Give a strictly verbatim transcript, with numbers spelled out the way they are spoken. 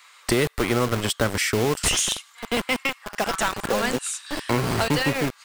did, but you know, they just never showed. Got a damn comments. I do.